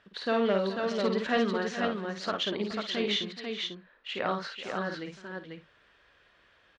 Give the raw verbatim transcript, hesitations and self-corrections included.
So low, so low, to defend myself from such an imputation, she asked sadly, sadly.